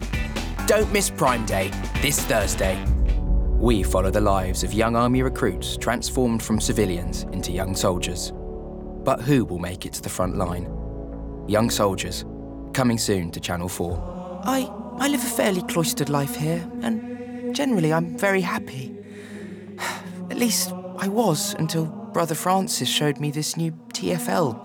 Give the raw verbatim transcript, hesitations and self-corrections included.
Don't miss Prime Day, this Thursday. We follow the lives of young Army recruits transformed from civilians into young soldiers. But who will make it to the front line? Young Soldiers, coming soon to Channel four. I, I live a fairly cloistered life here, and generally I'm very happy. At least I was until Brother Francis showed me this new T F L